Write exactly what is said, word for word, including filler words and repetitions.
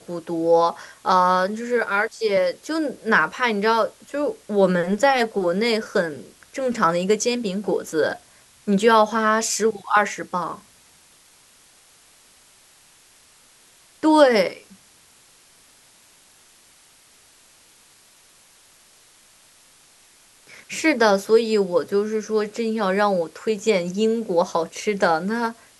不多，呃，就是而且就哪怕你知道，就我们在国内很正常的一个煎饼果子，你就要花十五二十磅。对，是的，所以我就是说，真要让我推荐英国好吃的，那